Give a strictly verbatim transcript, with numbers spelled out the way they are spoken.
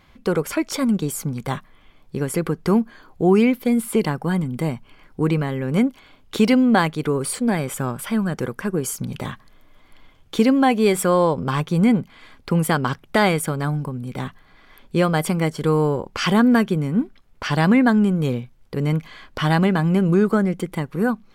도록 설치하는 게 있습니다. 이것을 보통 오일 펜스라고 하는데 우리말로는 기름막이로 순화해서 사용하도록 하고 있습니다. 기름막이에서 막이는 동사 막다에서 나온 겁니다. 이와 마찬가지로 바람막이는 바람을 막는 일 또는 바람을 막는 물건을 뜻하고요.